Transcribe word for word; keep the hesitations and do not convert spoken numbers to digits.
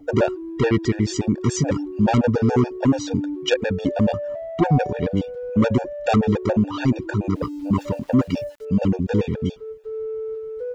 ꯑꯗ ꯇꯦꯔꯤꯇꯔꯤꯁꯤꯡ ꯑꯁꯤꯅ ꯃꯥꯟꯅꯕ ꯂꯣꯟ ꯑꯃꯁꯨꯡ ꯆꯠꯅꯕꯤ ꯑꯃ ꯄꯨꯟꯅ ꯑꯣꯏꯔꯝꯃꯤ, ꯃꯗꯨ ꯇꯥꯃꯤꯂꯀꯝ ꯍꯥꯏꯅ ꯈꯪꯅꯕ ꯃꯐꯝ ꯑꯃꯒꯤ ꯃꯅꯨꯡꯗ ꯂꯩꯔꯝꯃꯤ꯫